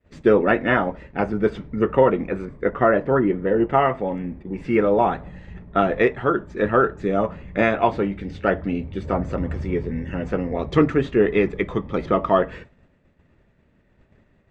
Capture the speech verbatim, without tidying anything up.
Still, right now, as of this recording, as a card at three is very powerful, and we see it a lot. Uh, it hurts. It hurts, you know. And also, you can strike me just on summon because he is in Inherent Summon. Well, Twin Twister is a quick play spell card.